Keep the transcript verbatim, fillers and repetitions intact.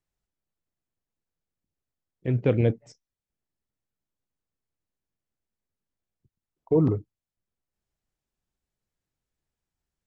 انترنت. كله.